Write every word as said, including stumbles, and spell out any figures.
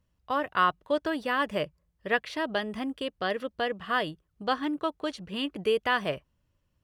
और आपको तो याद है, रक्षाबंधन के पर्व पर भाई बहन को कुछ भेंट देता है।